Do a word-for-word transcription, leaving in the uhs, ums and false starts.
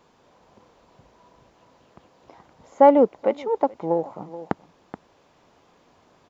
салют почему так плохо